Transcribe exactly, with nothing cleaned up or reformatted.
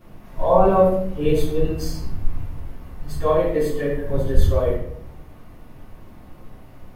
All of Hayesville's historic district was destroyed.